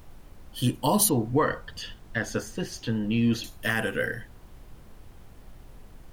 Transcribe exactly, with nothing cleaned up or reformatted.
He also worked as assistant news editor.